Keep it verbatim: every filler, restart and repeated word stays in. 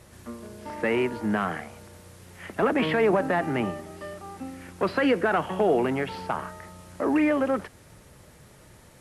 saves nine. Now, let me show you what that means. Well, say you've got a hole in your sock, a real little...